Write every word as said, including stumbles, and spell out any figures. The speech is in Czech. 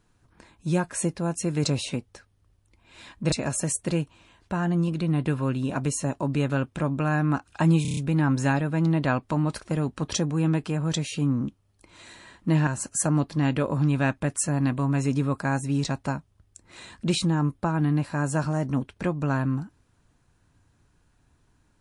Jak situaci vyřešit? Bratři a sestry, Pán nikdy nedovolí, aby se objevil problém, aniž by nám zároveň nedal pomoc, kterou potřebujeme k jeho řešení. Nehás samotné do ohnivé pece nebo mezi divoká zvířata. Když nám Pán nechá zahlédnout problém,